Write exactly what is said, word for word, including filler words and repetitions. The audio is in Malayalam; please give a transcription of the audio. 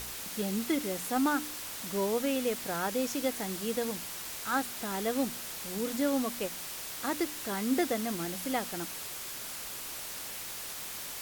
എന്ത് രസമാ ഗോവയിലെ പ്രാദേശിക സംഗീതവും ആ സ്ഥലവും ഊർജവുമൊക്കെ. അത് കണ്ടു തന്നെ മനസ്സിലാക്കണം.